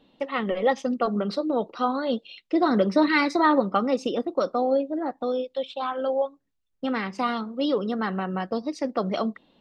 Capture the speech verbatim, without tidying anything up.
Xếp hàng đấy là Sơn Tùng đứng số một thôi, chứ còn đứng số hai số ba vẫn có nghệ sĩ yêu thích của tôi, tức là tôi tôi share luôn. Nhưng mà sao, ví dụ như mà mà mà tôi thích Sơn Tùng thì ông